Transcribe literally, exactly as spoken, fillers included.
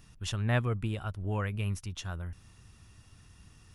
We shall never be at war against each other.